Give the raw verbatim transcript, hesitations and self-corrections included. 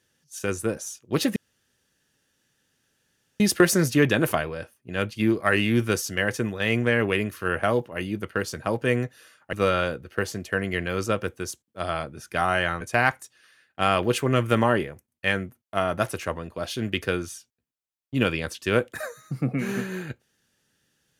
says this: which of these persons do you identify with? You know, do you are you the Samaritan laying there waiting for help? Are you the person helping? Are the the person turning your nose up at this uh, this guy on attacked? Uh, which one of them are you? And uh, that's a troubling question because you know the answer to it.